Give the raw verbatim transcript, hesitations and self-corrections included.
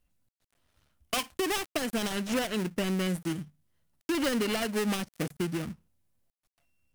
October first na Nigeria Independence Day. Children dey like go match for stadium.